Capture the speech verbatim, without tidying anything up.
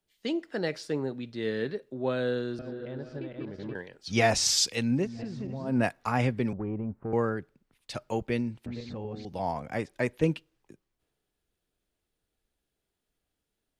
think the next thing that we did was oh, Innocent Experience. Yes, and this is one that I have been waiting for to open for so long. I, I think